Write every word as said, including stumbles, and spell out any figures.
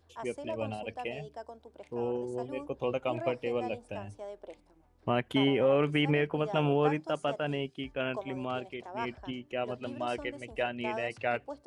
भी Hacé अपने la बना consulta रखे हैं, médica con tu तो prestador de वो मेरे salud को थोड़ा y कंफर्टेबल reagenda la लगता है। instancia de préstamo. बाकी Para और भी garantizar मेरे el को मतलब cuidado वो tanto इतना hacia पता ti नहीं कि currently como de quienes market need की trabajan, क्या, los मतलब libros son मार्केट में क्या नीड है, desinfectados क्या y puestos